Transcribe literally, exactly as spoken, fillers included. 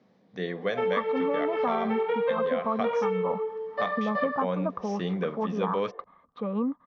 They went back to their car, and their hearts touched upon seeing the visible... Jane,